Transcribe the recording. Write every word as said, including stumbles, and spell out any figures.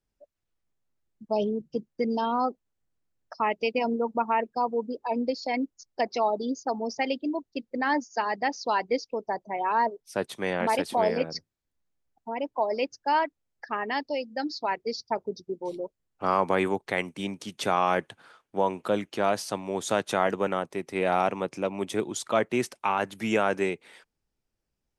वही कितना खाते थे हम लोग बाहर का, वो भी अंडशन, कचौड़ी समोसा, लेकिन वो कितना ज्यादा स्वादिष्ट होता था यार। सच में यार, हमारे सच में यार। कॉलेज हमारे कॉलेज का खाना तो एकदम स्वादिष्ट था, कुछ भी बोलो। हाँ भाई, वो कैंटीन की चाट, वो अंकल क्या समोसा चाट बनाते थे यार, मतलब मुझे उसका टेस्ट आज भी याद है।